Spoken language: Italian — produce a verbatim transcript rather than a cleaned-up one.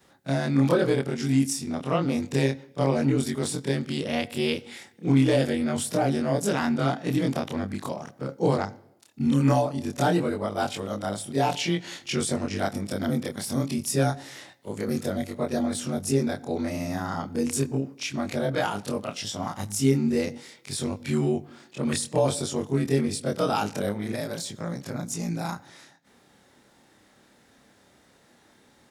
Eh, non voglio avere pregiudizi naturalmente, però la news di questi tempi è che Unilever in Australia e Nuova Zelanda è diventata una B Corp. Ora non ho i dettagli, voglio guardarci, voglio andare a studiarci, ce lo siamo girati internamente questa notizia. Ovviamente non è che guardiamo nessuna azienda come a Belzebù, ci mancherebbe altro, però ci sono aziende che sono più, diciamo, esposte su alcuni temi rispetto ad altre. Unilever sicuramente è un'azienda